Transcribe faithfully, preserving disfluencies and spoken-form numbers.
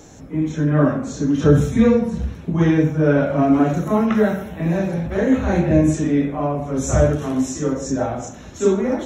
interneurons, which are filled with uh, uh, mitochondria and have a very high density of uh, cytochrome C oxidase. So we actually